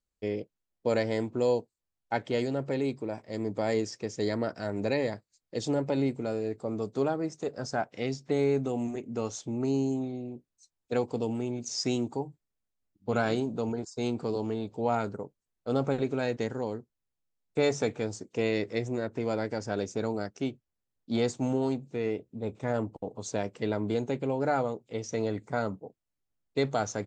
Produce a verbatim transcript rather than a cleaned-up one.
Por ejemplo, aquí hay una película en mi país que se llama Andrea. Es una película de cuando tú la viste, o sea, es de dos mil, dos mil, creo que dos mil cinco por ahí, dos mil cinco, dos mil cuatro. Es una película de terror que, se, que, es- que es nativa de acá, o sea, la hicieron aquí. Y es muy de, de campo, o sea, que el ambiente que lo graban es en el campo. ¿Qué pasa?